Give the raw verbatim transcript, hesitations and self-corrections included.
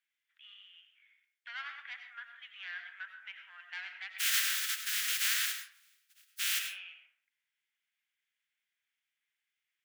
y todo va a quedarse más liviano y más mejor. La verdad que